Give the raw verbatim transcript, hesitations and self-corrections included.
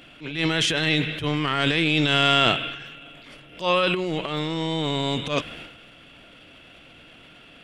لم شهدتم علينا قالوا أنطق